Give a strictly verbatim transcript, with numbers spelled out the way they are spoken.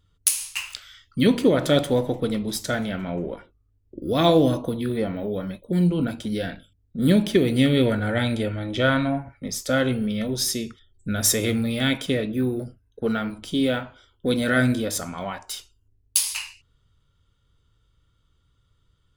Nyuki watatu wako kwenye bustani ya maua. Wao wako juu ya maua mekundu na kijani. Nyuki wenyewe wana rangi ya manjano, mistari mieusi na sehemu yake ya juu kuna mkia wenye rangi ya samawati.